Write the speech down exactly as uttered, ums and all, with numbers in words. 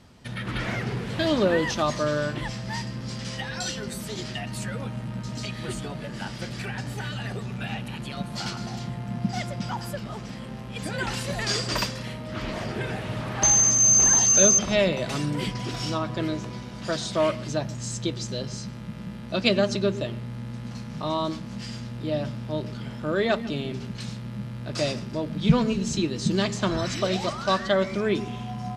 Hello, Chopper. Now you've seen the truth. It was your beloved grandfather who murdered your father. That's impossible. It's not true. Okay, I'm not gonna press start because that skips this. Okay, that's a good thing. Um, yeah, well, hurry up, game. Okay, well, you don't need to see this. So next time, let's play Clock Tower three.